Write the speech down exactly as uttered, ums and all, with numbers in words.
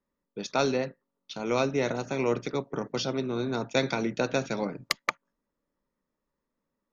Bestalde, txaloaldi errazak lortzeko proposamen honen atzean kalitatea zegoen.